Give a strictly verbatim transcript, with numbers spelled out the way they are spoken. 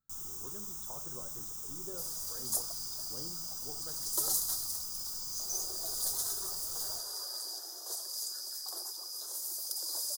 We're going to be talking about his A D A framework. Wayne, welcome back to the show.